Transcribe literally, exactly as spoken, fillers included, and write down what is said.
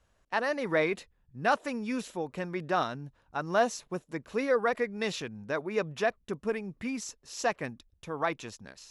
At any rate, nothing useful can be done unless with the clear recognition that we object to putting peace second to righteousness.